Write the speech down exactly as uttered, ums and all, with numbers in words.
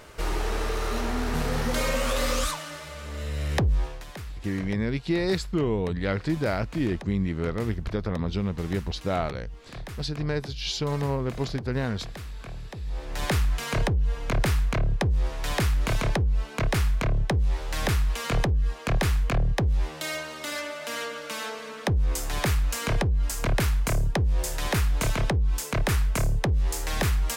che vi viene richiesto gli altri dati e quindi verrà recapitata la magione per via postale. Ma se di mezzo ci sono le poste italiane,